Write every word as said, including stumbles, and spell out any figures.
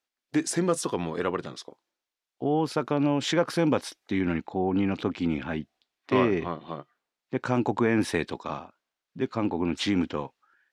で選抜とかも選ばれたんですか？大阪の私学選抜っていうのに高にの時に入って、はいはいはい、で韓国遠征とかで韓国のチームと